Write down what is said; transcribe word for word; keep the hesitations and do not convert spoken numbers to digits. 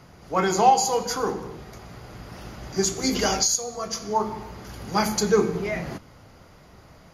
What is also true is we've got so much work left to do. Yeah.